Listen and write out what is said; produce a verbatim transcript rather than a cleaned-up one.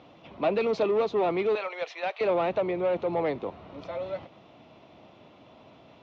Mándele un saludo a sus amigos de la universidad que los van a estar viendo en estos momentos. Un saludo.